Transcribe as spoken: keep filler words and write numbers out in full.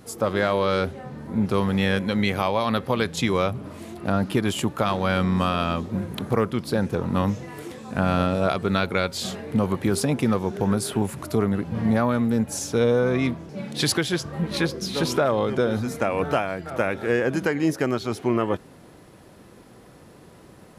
Stawiała do mnie Michała, ona poleciła, kiedy szukałem producentów, no, aby nagrać nowe piosenki, nowe pomysłów, które miałem, więc i wszystko się, się, się stało. Się stało, tak, tak. Edyta Glińska, nasza wspólna